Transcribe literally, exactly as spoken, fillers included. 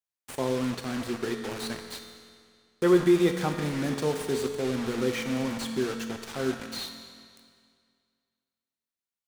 following times of great blessings. There would be the accompanying mental, physical, and relational and spiritual tiredness.